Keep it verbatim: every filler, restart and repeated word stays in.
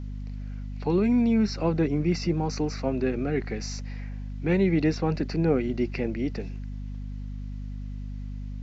Following news of the invasive mussels from the Americas, many readers wanted to know if they can be eaten.